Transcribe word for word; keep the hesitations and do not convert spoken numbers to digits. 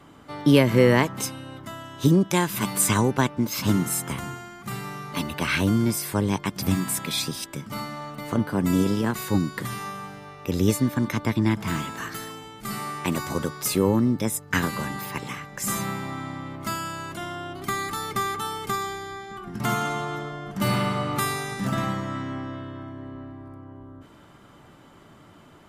Ihr hört Hinter verzauberten Fenstern. Eine geheimnisvolle Adventsgeschichte von Cornelia Funke. Gelesen von Katharina Thalbach. Eine Produktion des Argon Verlags.